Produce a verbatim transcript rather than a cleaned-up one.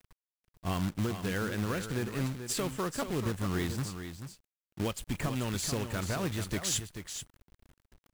um, lived there, and the rest of it. And so for a couple of different reasons, what's become known as Silicon Valley just ex-